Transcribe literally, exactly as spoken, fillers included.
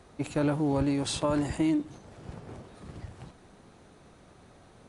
شريك له ولي الصالحين